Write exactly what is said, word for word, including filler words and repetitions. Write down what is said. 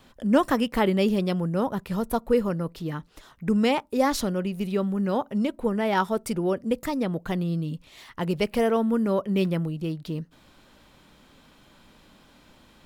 no kagi karĩ na ihenya mũno gakĩhota kwĩhonokia. Ndume yaconorithirio mũno nĩ kuona yahotirwo nĩ kanyamũ kanini, agĩthekererwo mũno nĩ nyamũ iria ingĩ.